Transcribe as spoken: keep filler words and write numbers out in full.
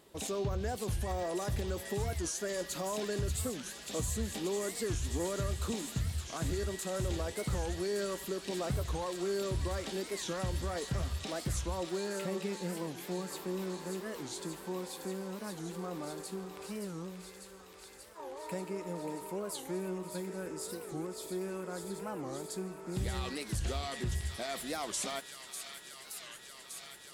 So I never fall, I can afford to stand tall in the truth. A suit lord just roared uncouth. I hit him, turn him like a cartwheel, flip him like a cartwheel. Bright nigga, shine bright, uh, like a straw wheel. Can't get in with force field, baby, it's too force field. I use my mind to kill. Can't get in with force field, baby, it's too force field. I use my mind to build. Y'all niggas garbage, half of y'all recycle.